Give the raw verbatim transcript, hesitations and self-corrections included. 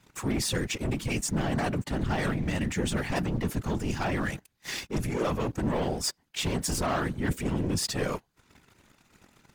Research indicates nine out of ten hiring managers are having difficulty hiring. If you have open roles, chances are you're feeling this too.